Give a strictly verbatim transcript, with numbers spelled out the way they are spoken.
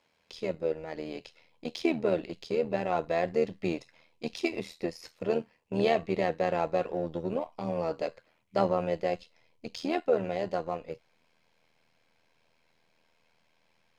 ikiye bölmeliyik. iki böl iki beraberdir bir. iki üstü sıfırın niye bire beraber olduğunu anladık. Devam edək. ikiye bölmeye devam et.